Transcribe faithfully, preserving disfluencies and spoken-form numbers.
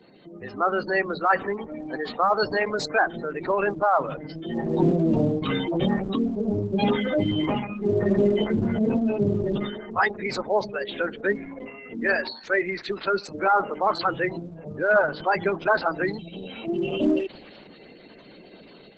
His mother's name was Lightning, and his father's name was Scrap, so they called him Fireworks. Fine piece of horseflesh, don't you think? Yes, afraid he's too close to the ground for mouse hunting. Yes, might go flat hunting.